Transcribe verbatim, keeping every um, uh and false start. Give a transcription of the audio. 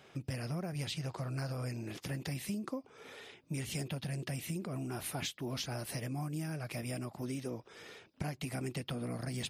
emperador había sido coronado en el treinta y cinco, mil ciento treinta y cinco, en una fastuosa ceremonia a la que habían acudido prácticamente todos los reyes